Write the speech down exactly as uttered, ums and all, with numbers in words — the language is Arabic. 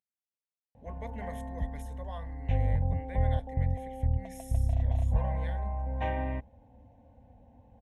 والبطن مفتوح. بس طبعا آه، كنت دايما اعتمادي في الفتنس مؤخرا يعني